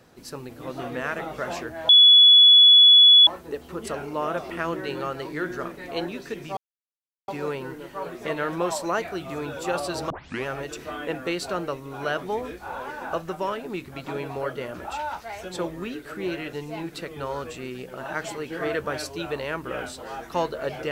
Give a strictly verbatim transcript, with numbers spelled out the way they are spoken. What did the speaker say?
Something called pneumatic pressure that puts a lot of pounding on the eardrum, and you could be doing and are most likely doing just as much damage, and based on the level of the volume you could be doing more damage. So we created a new technology uh, actually created by Stephen Ambrose called a